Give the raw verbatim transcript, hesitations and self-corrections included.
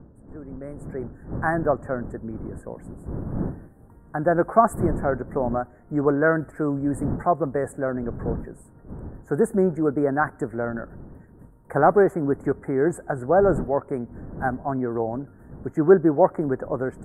including mainstream and alternative media sources. And then across the entire diploma, you will learn through using problem-based learning approaches. So this means you will be an active learner, collaborating with your peers as well as working um, on your own, but you will be working with others